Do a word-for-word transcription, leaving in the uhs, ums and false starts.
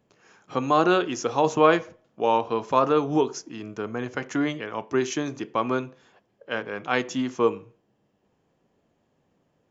Her mother is a housewife, while her father works in the manufacturing and operations department at an I T firm.